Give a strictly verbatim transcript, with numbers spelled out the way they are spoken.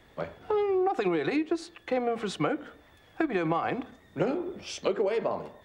Why? Um, nothing really. Just came in for a smoke. Hope you don't mind. No, smoke away, Barney.